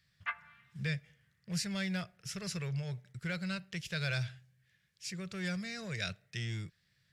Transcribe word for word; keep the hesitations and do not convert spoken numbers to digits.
でおしまいな、そろそろもう暗くなってきたから仕事辞めようやっていう